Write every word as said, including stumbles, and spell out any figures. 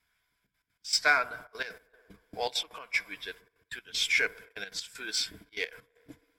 Stan Lynde also contributed to the strip in its first year.